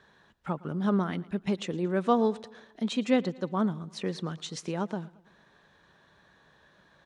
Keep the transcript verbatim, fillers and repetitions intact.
Problem her mind perpetually revolved, and she dreaded the one answer as much as the other.